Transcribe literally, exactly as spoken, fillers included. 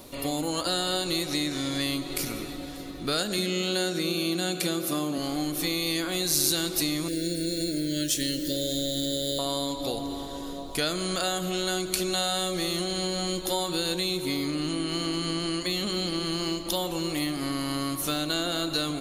القرآن ذي الذكر بل الذين كفروا في عزة وشقاق كم أهلكنا من قبلهم من قرن فنادوا